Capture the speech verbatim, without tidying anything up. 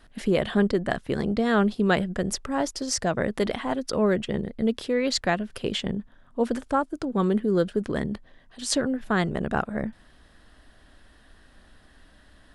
If he had hunted that feeling down, he might have been surprised to discover that it had its origin in a curious gratification over the thought that the woman who lived with Lind had a certain refinement about her.